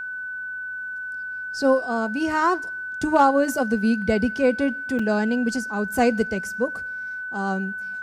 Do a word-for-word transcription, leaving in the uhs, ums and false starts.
So uh, we have two hours of the week dedicated to learning which is outside the textbook. Um,